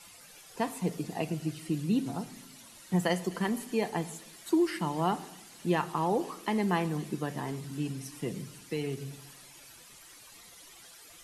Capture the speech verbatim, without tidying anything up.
Das hätte ich eigentlich viel lieber. Das heißt, du kannst dir als Zuschauer ja auch eine Meinung über deinen Lebensfilm bilden.